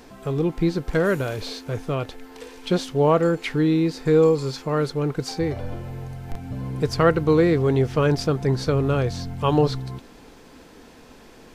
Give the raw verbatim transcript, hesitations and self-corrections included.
a little piece of paradise, I thought. Just water, trees, hills as far as one could see. It's hard to believe when you find something so nice, almost